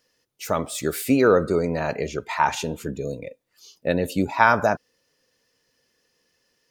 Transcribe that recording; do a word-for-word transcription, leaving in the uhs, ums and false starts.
trumps your fear of doing that is your passion for doing it. And if you have that